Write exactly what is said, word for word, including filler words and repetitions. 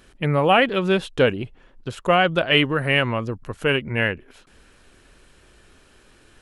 In the light of this study, describe the Abraham of the prophetic narrative.